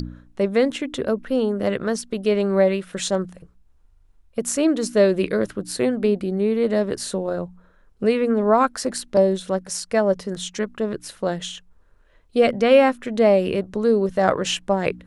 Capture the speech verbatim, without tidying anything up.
they ventured to opine that it must be getting ready for something. It seemed as though the earth would soon be denuded of its soil, leaving the rocks exposed like a skeleton stripped of its flesh. Yet day after day it blew without respite,